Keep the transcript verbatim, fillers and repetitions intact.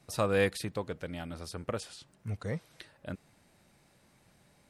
tasa de éxito que tenían esas empresas. Okay.